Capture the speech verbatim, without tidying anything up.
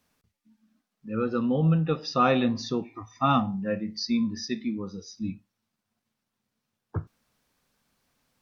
There was a moment of silence so profound that it seemed the city was asleep.